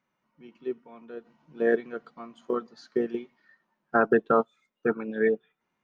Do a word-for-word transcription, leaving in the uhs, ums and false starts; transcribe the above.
weakly bonded, layering accounts for the scaly habit of the mineral.